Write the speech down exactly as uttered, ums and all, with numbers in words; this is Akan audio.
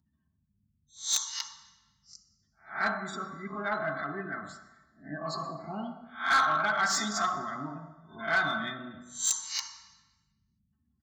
Archbishop Nicholas Duncan Williams, also for whom, or that I sing Sapo, I know,